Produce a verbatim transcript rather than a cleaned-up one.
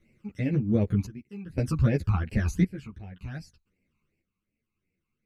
and welcome to the In Defense of Planets podcast, the official podcast